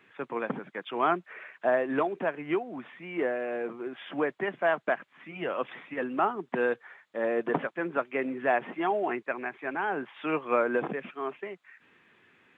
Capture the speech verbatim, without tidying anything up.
Ça pour la Saskatchewan. Euh, L'Ontario aussi euh, souhaitait faire partie euh, officiellement de, euh, de certaines organisations internationales sur euh, le fait français.